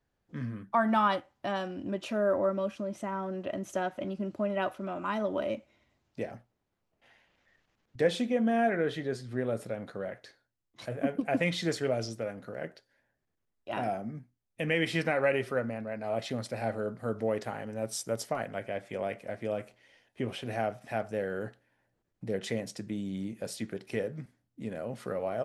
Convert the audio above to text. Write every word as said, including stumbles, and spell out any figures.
mm-hmm. are not um, mature or emotionally sound and stuff, and you can point it out from a mile away. Yeah. Does she get mad, or does she just realize that I'm correct? I, I, I think she just realizes that I'm correct. Yeah. Um, and maybe she's not ready for a man right now. Like she wants to have her her boy time, and that's that's fine. Like I feel like I feel like people should have have their their chance to be a stupid kid, you know, for a while.